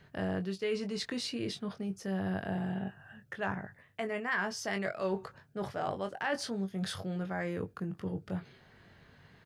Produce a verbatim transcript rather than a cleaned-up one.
Uh, dus deze discussie is nog niet uh, uh, klaar. En daarnaast zijn er ook nog wel wat uitzonderingsgronden waar je op kunt beroepen.